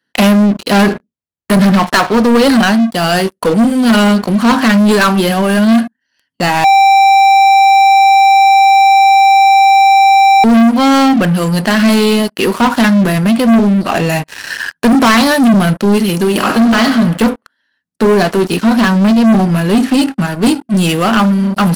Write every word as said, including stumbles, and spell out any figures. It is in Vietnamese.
Em, ờ, tình hình học tập của tui á hả? Trời ơi, cũng, ơ, cũng khó khăn như ông vậy thôi á, là tui hông có bình thường người ta hay, kiểu, khó khăn về mấy cái môn, gọi là, tính toán á, nhưng mà tui thì tui giỏi tính toán hơn chút. Tui là tui chỉ khó khăn mấy cái môn mà lý thuyết mà viết nhiều á, ông ông